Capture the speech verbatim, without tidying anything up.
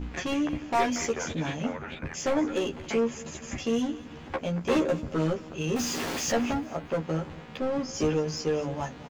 T five six nine seven eight two P and date of birth is second October two thousand one.